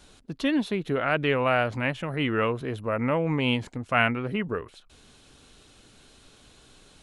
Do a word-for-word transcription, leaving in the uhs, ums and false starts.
The tendency to idealize national heroes is by no means confined to the Hebrews.